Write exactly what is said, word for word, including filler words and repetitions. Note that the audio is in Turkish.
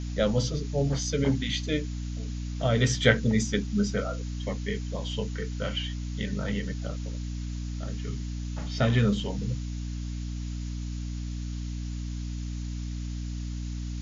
Yani masa olması sebebi de işte aile sıcaklığını hissettirmesi herhalde. Mutfakta yapılan sohbetler, yenilen yemekler falan. Bence öyle. Sence nasıl olmalı?